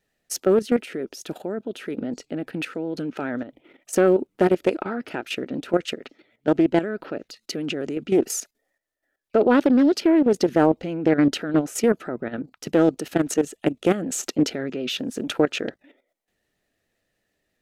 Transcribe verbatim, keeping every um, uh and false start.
Expose your troops to horrible treatment in a controlled environment so that if they are captured and tortured, they'll be better equipped to endure the abuse. But while the military was developing their internal SEER program to build defenses against interrogations and torture,